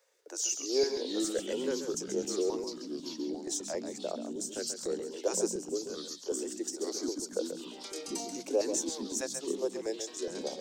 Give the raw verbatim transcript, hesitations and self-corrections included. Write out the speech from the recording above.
Das Spiel, das Verändern von Situationen, ist eigentlich der Arbeitstagstraining. Das ist im Grunde das Wichtigste für Führungskräfte. Die Grenzen setzen immer die Menschen selber.